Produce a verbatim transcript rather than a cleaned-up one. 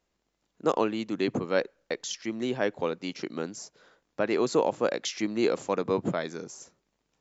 Not only do they provide extremely high quality treatments but they also offer extremely affordable prices